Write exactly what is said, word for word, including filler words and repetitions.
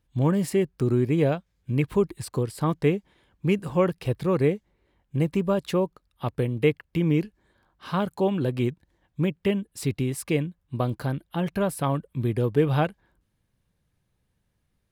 ᱢᱚᱲᱮ ᱥᱮ ᱛᱩᱨᱩᱭ ᱨᱮᱭᱟᱜ ᱱᱤᱯᱷᱩᱴ ᱥᱠᱳᱨ ᱥᱟᱣᱛᱮ ᱢᱤᱫᱦᱚᱲ ᱠᱷᱮᱛᱨᱚ ᱨᱮ ᱱᱮᱛᱤᱵᱟᱪᱚᱠ ᱟᱯᱮᱱᱰᱮᱠᱴᱤᱢᱤᱨ ᱦᱟᱨ ᱠᱚᱢ ᱞᱟᱹᱜᱤᱫ ᱢᱤᱫᱴᱮᱱ ᱥᱤᱴᱤ ᱥᱠᱮᱱ ᱵᱟᱝᱠᱷᱟᱱ ᱟᱞᱴᱨᱟᱥᱟᱣᱩᱱᱰ ᱵᱤᱰᱟᱹᱣ ᱵᱮᱣᱦᱟᱨ ᱾